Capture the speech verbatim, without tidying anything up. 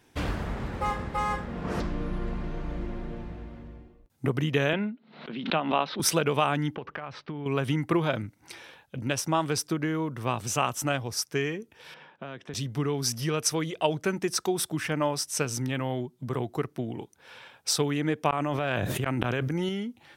Dobrý den, vítám vás u sledování podcastu Levým pruhem. Dnes mám ve studiu dva vzácné hosty, kteří budou sdílet svoji autentickou zkušenost se změnou broker poolu. Jsou jimi pánové Jan Darebný,